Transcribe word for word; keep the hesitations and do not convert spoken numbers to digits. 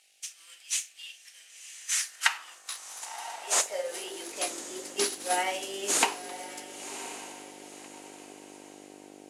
This curry you can eat with rice.